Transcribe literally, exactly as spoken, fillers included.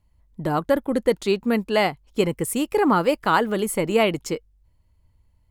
Doctor குடுத்த ட்ரீட்மெண்ட்ல எனக்கு சீக்கிரமாவே கால் வலி சரியாயிடுச்சு.